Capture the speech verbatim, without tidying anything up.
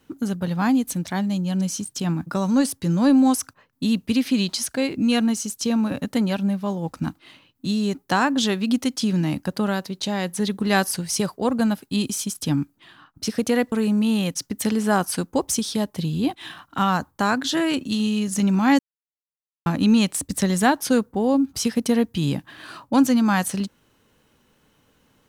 заболеваний центральной нервной системы. Головной спинной мозг и периферической нервной системы — это нервные волокна. И также вегетативной, которая отвечает за регуляцию всех органов и систем. Психотерапевт имеет специализацию по психиатрии, а также и занимает, имеет специализацию по психотерапии. Он занимается